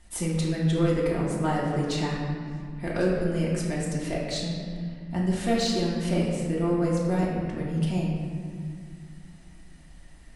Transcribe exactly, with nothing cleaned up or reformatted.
seemed to enjoy the girl's lively chat, her openly expressed affection, and the fresh young face that always brightened when he came.